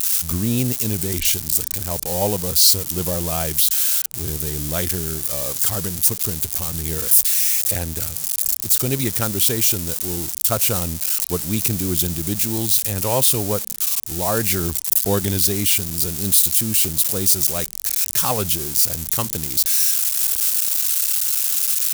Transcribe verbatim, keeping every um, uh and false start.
green innovations that can help all of us uh, live our lives with a lighter uh, carbon footprint upon the earth. And uh, it's going to be a conversation that will touch on what we can do as individuals and also what larger organizations and institutions, places like colleges and companies,